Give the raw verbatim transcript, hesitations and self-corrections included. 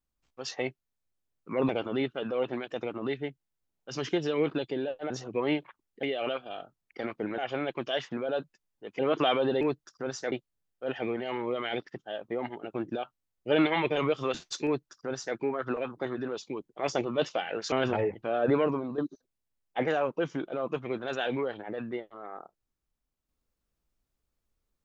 فسحي، برضه كانت نظيفه، الدورات المياه بتاعتي كانت نظيفه. بس مشكلتي زي ما قلت لك، اللي انا المدارس الحكوميه هي اغلبها كانوا في المدينه، عشان انا كنت عايش في البلد. كان بطلع بدري يموت في مدرسه يعقوب، فيلحقوا يناموا وياما عيال كتير في يومهم، انا كنت لا. غير ان هم كانوا بياخدوا بسكوت في مدرسه يعقوب، انا في اللغات ما كانش بيديني بسكوت، انا اصلا كنت بدفع بس أنا نازل. ايوه. فدي برضه من ضمن حاجات. انا طفل انا طفل كنت نازل على جوعي في الحاجات دي. أنا